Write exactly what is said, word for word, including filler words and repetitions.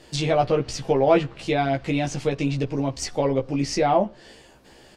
de relatório psicológico, que a criança foi atendida por uma psicóloga policial.